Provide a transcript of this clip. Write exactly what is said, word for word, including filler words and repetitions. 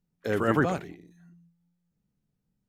everybody. For everybody.